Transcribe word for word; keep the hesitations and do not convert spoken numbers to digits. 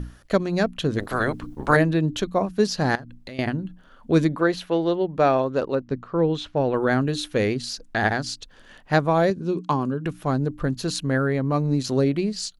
Coming up to the group, Brandon took off his hat and, with a graceful little bow that let the curls fall around his face, asked, "Have I the honor to find the Princess Mary among these ladies?"